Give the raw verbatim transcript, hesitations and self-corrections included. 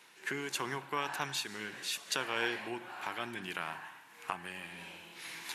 그 정욕과 탐심을 십자가에 못 박았느니라. 아멘.